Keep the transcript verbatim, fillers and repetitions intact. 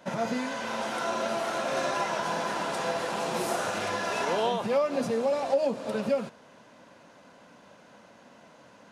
Oh. Atención, se iguala. ¡Oh! Atención.